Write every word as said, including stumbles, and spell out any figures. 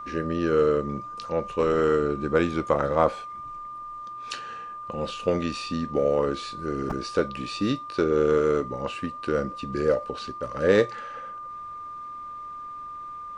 J'ai mis euh, entre euh, des balises de paragraphes en strong ici, bon, euh, stade du site, euh, bon, ensuite un petit B R pour séparer.